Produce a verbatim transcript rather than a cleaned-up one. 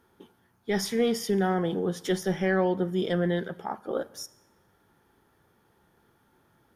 Yesterday's tsunami was just a herald of the imminent apocalypse.